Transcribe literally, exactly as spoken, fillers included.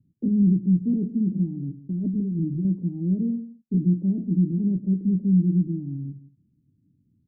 È un difensore centrale, abile nel gioco aereo e dotato di buona tecnica individuale.